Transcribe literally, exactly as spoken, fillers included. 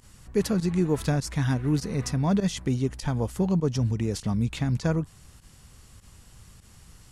به تازگی گفته است که هر روز اعتمادش به یک توافق با جمهوری اسلامی کمتر و